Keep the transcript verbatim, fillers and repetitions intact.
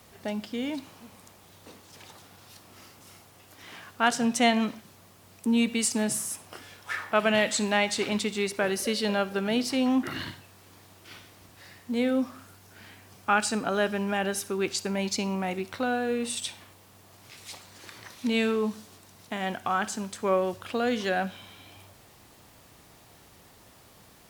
Thank you. Item ten, new business of an urgent nature introduced by decision of the meeting. New. Item eleven, matters for which the meeting may be closed. New. And item twelve, closure.